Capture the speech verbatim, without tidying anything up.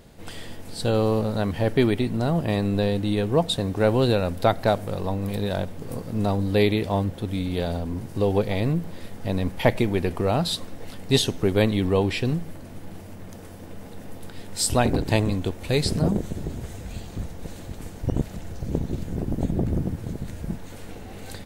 So I'm happy with it now, and uh, the uh, rocks and gravels that I've dug up along it, I've now laid it onto the um, lower end and then pack it with the grass. This will prevent erosion. Slide the tank into place now.